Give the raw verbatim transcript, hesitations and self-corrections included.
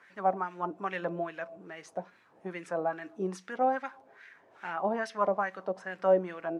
ja varmaan monille muille meistä hyvin sellainen inspiroiva ohjausvuorovaikutuksen ja toimijuuden